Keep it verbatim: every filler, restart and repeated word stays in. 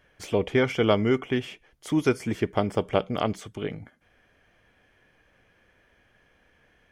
Es ist laut Hersteller möglich, zusätzliche Panzerplatten anzubringen.